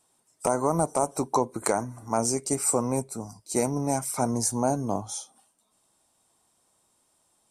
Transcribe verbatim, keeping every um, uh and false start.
Τα γόνατα του κόπηκαν, μαζί και η φωνή του, κι έμεινε αφανισμένος.